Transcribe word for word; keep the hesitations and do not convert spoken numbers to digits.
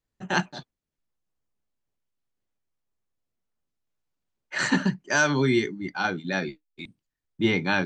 Ah, muy bien, muy hábil, hábil. Bien, hábil.